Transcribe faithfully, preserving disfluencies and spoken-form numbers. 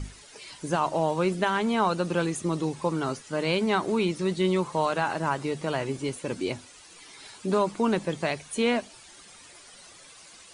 Za ovo izdanje odabrali smo duhovna ostvarenja u izvođenju hora Radio Televizije Srbije. Do pune perfekcije